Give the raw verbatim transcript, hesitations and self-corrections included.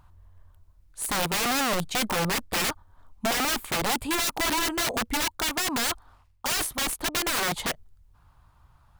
સેવાની નીચી ગુણવત્તા મને ફરીથી આ કુરિયરનો ઉપયોગ કરવામાં અસ્વસ્થ બનાવે છે.